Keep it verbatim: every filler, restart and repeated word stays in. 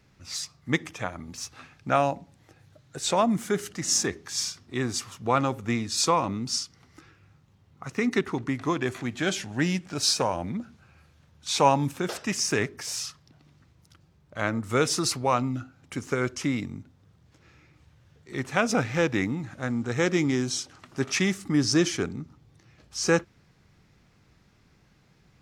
Miktam's. Now, Psalm fifty-six is one of these psalms. I think it will be good if we just read the psalm, Psalm fifty-six, and verses one to thirteen. It has a heading, and the heading is, "The chief musician set